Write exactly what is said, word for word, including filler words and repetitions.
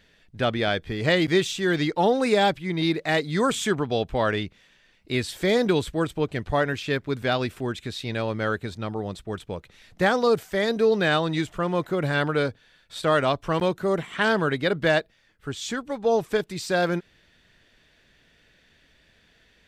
W I P. Hey, this year, the only app you need at your Super Bowl party is FanDuel Sportsbook in partnership with Valley Forge Casino, America's number one sportsbook. Download FanDuel now and use promo code HAMMER to start up. Promo code HAMMER to get a bet for Super Bowl fifty-seven.